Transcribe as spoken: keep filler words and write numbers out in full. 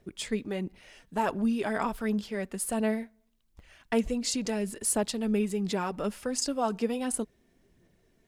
treatment that we are offering here at the center. I think she does such an amazing job of, first of all, giving us a